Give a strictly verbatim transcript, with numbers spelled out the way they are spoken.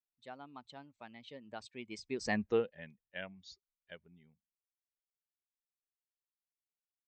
Jalan Machang Financial Industry Dispute Center and Elms Avenue.